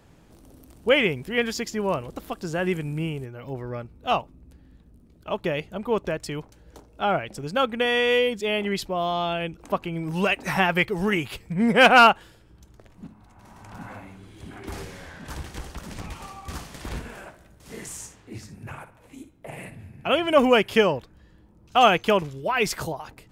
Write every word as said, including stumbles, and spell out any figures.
Waiting, three hundred sixty-one. What the fuck does that even mean in an overrun? Oh. Okay, I'm cool with that too. Alright, so there's no grenades, and you respawn. Fucking let havoc wreak. This is not the end. I don't even know who I killed. Oh, I killed Wiseclock.